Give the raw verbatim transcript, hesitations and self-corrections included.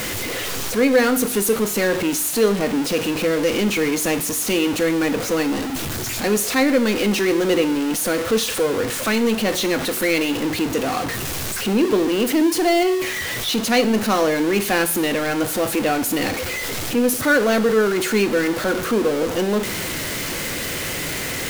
Three rounds of physical therapy still hadn't taken care of the injuries I'd sustained during my deployment. I was tired of my injury limiting me, so I pushed forward, finally catching up to Franny and Pete the dog. Can you believe him today? She tightened the collar and refastened it around the fluffy dog's neck. He was part Labrador Retriever and part Poodle, and looked